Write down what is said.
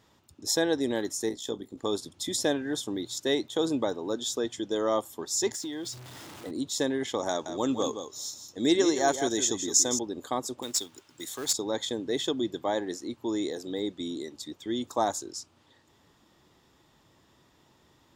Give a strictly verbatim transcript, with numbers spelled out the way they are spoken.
The Senate of the United States shall be composed of two senators from each state, chosen by the legislature thereof for six years, and each senator shall have one, one vote. vote. Immediately, Immediately after, after they shall be assembled in consequence of the first election, they shall be divided as equally as may be into three classes.